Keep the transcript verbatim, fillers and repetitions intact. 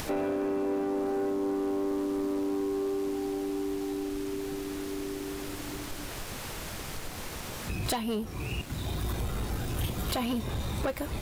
Jaheen. Jaheen, wake up.